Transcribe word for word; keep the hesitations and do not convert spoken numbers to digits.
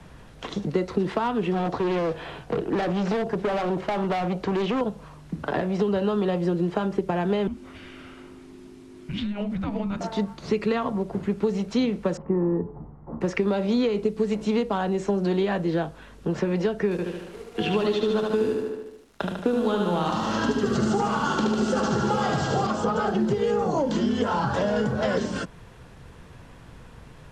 d'être une femme, je vais montrer euh, la vision que peut avoir une femme dans la vie de tous les jours. La vision d'un homme et la vision d'une femme, c'est pas la même. J'ai envie d'avoir une attitude, c'est clair, beaucoup plus positive parce que, parce que ma vie a été positivée par la naissance de Léa déjà. Donc ça veut dire que je vois les choses un peu, un peu moins noires.